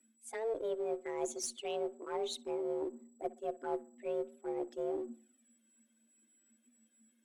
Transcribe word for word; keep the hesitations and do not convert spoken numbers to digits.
Some even advise a strain of water spaniel with the above breed for a deal.